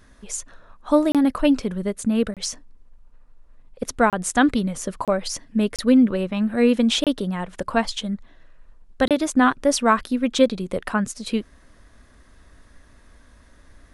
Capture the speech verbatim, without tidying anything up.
wholly unacquainted with its neighbors. Its broad stumpiness, of course, makes wind-waving or even shaking out of the question, but it is not this rocky rigidity that constitutes